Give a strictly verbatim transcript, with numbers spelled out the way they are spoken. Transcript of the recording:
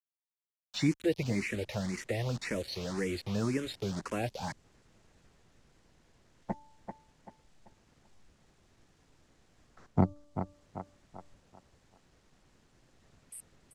Chief Litigation Attorney Stanley Chelsea raised millions through the class act.